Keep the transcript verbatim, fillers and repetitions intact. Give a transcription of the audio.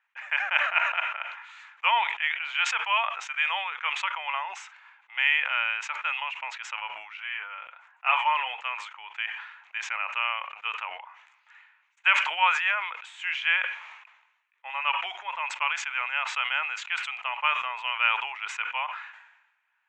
Donc, je sais pas, c'est des noms comme ça qu'on lance, mais euh, certainement, je pense que ça va bouger euh, avant longtemps du côté des sénateurs d'Ottawa. Steph, troisième sujet, on en a beaucoup entendu parler ces dernières semaines. Est-ce que c'est une tempête dans un verre d'eau? Je sais pas.